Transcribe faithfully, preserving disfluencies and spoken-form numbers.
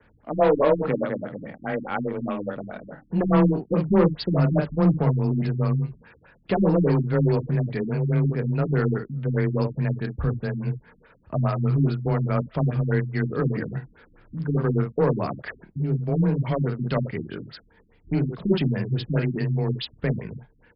Oh, okay, okay, okay, okay. I, I didn't know about that. No, of course, uh, that's one form of elitism. Galileo was very well connected, and we're going to look at another very well connected person um, who was born about five hundred years earlier, Gerbert of Aurillac. He was born in the heart of the Dark Ages. He was a clergyman who studied in Moorish Spain.